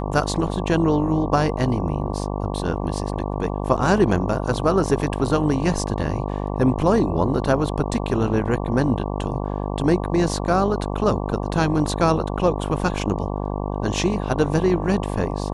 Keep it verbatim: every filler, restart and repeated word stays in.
"That's not a general rule by any means," observed Missus Nickleby, "for I remember, as well as if it was only yesterday, employing one that I was particularly recommended to, to make me a scarlet cloak at the time when scarlet cloaks were fashionable, and she had a very red face,